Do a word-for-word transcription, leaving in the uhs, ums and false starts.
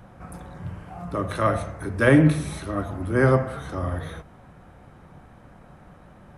dat ik graag denk, graag ontwerp, graag